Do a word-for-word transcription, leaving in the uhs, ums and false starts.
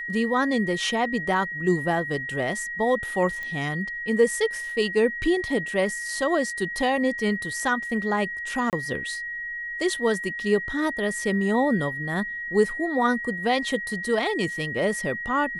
The one in the shabby dark blue velvet dress, bought fourth hand, in the sixth figure pinned her dress so as to turn it into something like trousers. This was the Cleopatra Semyonovna with whom one could venture to do anything as her partner.